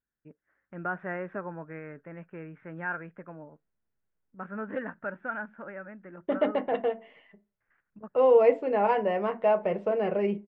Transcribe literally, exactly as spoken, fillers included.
Y en base a eso, como que tenés que diseñar, viste, como basándote en las personas, obviamente, los productos. Vos- Oh, es una banda, además cada persona re